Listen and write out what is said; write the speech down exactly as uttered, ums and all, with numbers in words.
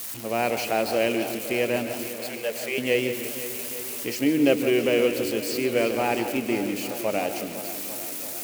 A Városháza előtti téren az ünnep fényei, és mi ünneplőbe öltözött szívvel várjuk idén is a karácsonyt.